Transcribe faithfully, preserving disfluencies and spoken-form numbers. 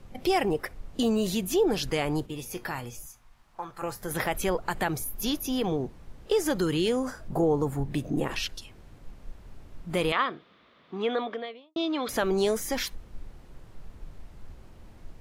соперник, и не единожды они пересекались. Он просто захотел отомстить ему и задурил голову бедняжки. Дариан ни на мгновение не усомнился, что